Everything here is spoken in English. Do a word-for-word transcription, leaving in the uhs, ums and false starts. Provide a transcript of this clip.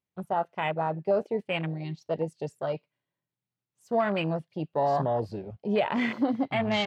on South Kaibab, go through Phantom Ranch that is just like swarming with people. Small zoo. Yeah. And then